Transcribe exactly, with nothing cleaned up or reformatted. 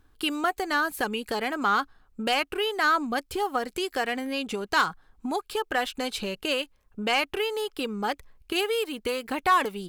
કિંમતના સમીકરણમાં બૅટરીના મધ્યવર્તીકરણને જોતાં મુખ્ય પ્રશ્ન છે કે બૅટરીની કિંમત કેવી રીતે ઘટાડવી?